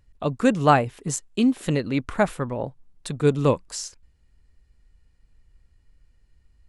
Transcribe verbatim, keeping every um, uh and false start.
A good life is infinitely preferable to good looks.